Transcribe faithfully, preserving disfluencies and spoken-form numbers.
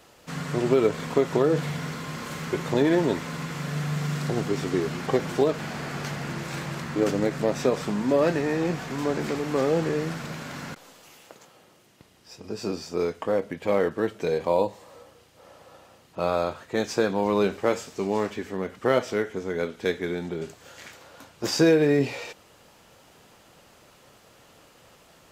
A little bit of quick work, good cleaning, and I think this will be a quick flip. Be able to make myself some money, money, money, money. So this is the crappy tire birthday haul. Uh, can't say I'm overly impressed with the warranty for my compressor because I got to take it into the city.